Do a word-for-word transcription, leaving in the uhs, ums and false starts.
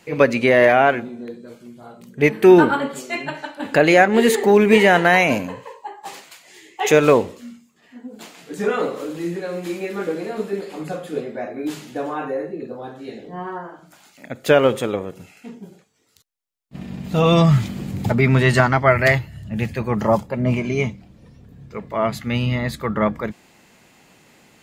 एक बज गया यार रितु, कल यार मुझे स्कूल भी जाना है। चलो सुनो, उस दिन हम एंगेजमेंट हो गई ना, उस दिन हम सब छुएंगे पैर, क्योंकि दामाद है ना, दामाद जी है। हाँ चलो चलो। तो अभी मुझे जाना पड़ रहा है रितु को ड्रॉप करने के लिए, तो पास में ही है, इसको ड्रॉप कर